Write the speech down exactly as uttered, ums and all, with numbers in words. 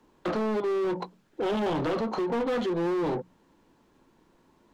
나도, 어, 나도 그거 가지고